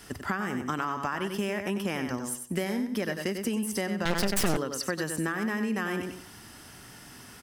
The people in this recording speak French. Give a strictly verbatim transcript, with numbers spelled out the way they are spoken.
with Prime on all body care and candles. Then get a fifteen stem bunch of tulips for just nine ninety-nine.